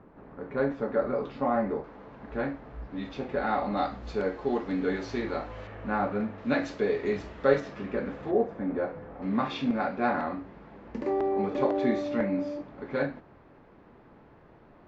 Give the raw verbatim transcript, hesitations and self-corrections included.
Okay, so I've got a little triangle. Okay, you check it out on that uh, chord window, you'll see that. Now the next bit is basically getting the fourth finger and mashing that down on the top two strings. Okay.